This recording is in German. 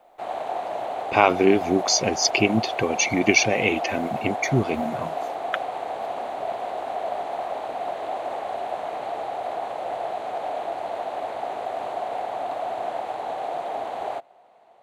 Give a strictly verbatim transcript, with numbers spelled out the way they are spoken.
Pawel wuchs als Kind deutsch-jüdischer Eltern in Thüringen auf.